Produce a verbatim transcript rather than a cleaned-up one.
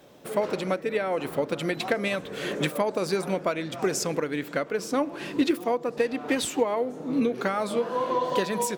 Falta de material, de falta de medicamento, de falta às vezes no aparelho de pressão para verificar a pressão e de falta até de pessoal, no caso que a gente citou.